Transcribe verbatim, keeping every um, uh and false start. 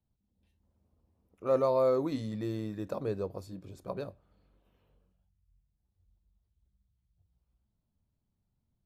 Alors, euh, oui, il est, il est armé en principe, j'espère bien.